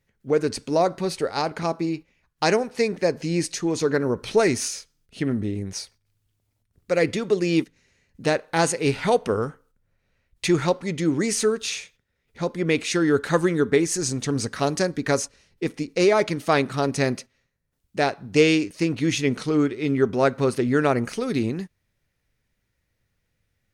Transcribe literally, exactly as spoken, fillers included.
whether it's blog post or ad copy, I don't think that these tools are going to replace human beings. But I do believe that as a helper to help you do research, help you make sure you're covering your bases in terms of content, because if the A I can find content that they think you should include in your blog post that you're not including,